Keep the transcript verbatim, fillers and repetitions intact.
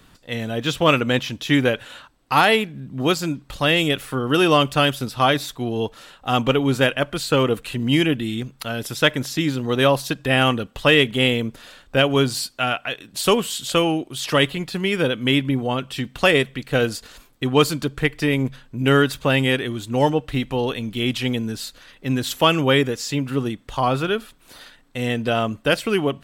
And I just wanted to mention, too, that I wasn't playing it for a really long time since high school, um, but it was that episode of Community, uh, it's the second season, where they all sit down to play a game that was uh, so so striking to me that it made me want to play it, because it wasn't depicting nerds playing it. It was normal people engaging in this in this fun way that seemed really positive. And um, that's really what